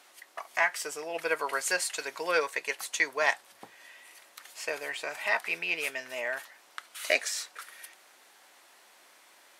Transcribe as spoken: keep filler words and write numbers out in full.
acts as a little bit of a resist to the glue if it gets too wet. So there's a happy medium in there. Takes